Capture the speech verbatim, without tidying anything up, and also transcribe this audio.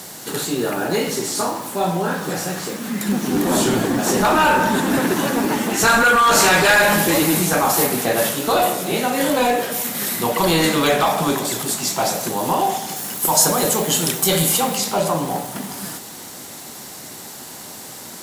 Aussi dans l'année, c'est cent fois moins qu'il y a cinq siècles. C'est normal. Simplement, c'est un gars qui fait des bêtises à Marseille avec des Kalachnikov, il est dans les nouvelles. Donc, comme il y a des nouvelles partout et qu'on sait tout ce qui se passe à tout moment, forcément, il y a toujours quelque chose de terrifiant qui se passe dans le monde.